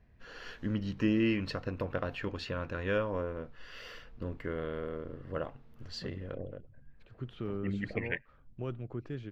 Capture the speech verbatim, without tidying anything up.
humidité, une certaine température aussi à l'intérieur. euh, donc euh, voilà, c'est euh, Écoute, des euh, justement, mini-projets. moi de mon côté, j'ai